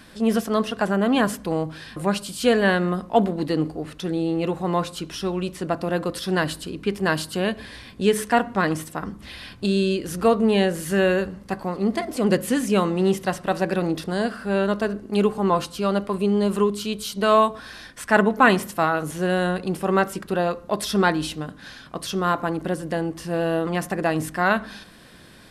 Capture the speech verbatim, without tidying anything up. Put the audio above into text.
nie zostaną przekazane miastu. Właścicielem obu budynków, czyli nieruchomości przy ulicy Batorego trzynaście i piętnaście, jest Skarb Państwa. I zgodnie z taką intencją, decyzją ministra spraw zagranicznych, no te nieruchomości, one powinny wrócić do Skarbu Państwa. Z informacji, które otrzymaliśmy, otrzymała pani prezydent miasta Gdańska.